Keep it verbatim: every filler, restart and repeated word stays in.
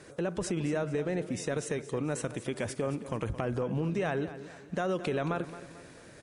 la posibilidad de beneficiarse con una certificación con respaldo mundial, dado que la marca